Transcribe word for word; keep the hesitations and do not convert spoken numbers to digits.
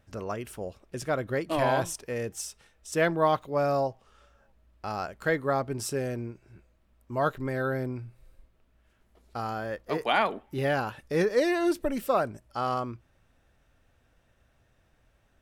delightful. It's got a great Aww. cast. It's Sam Rockwell, uh, Craig Robinson, Mark Maron. Uh, oh, it, wow. Yeah, it, it was pretty fun. Um,